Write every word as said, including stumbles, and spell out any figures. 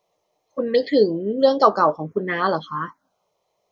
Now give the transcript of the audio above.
คุณนึกถึงเรื่องเก่าๆของคุณน้าเหรอคะ